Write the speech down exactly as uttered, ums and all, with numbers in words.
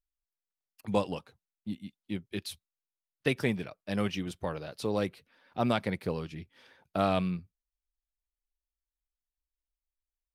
But look, you, you, it's they cleaned it up, and O G was part of that. So, like, I'm not going to kill O G. Um,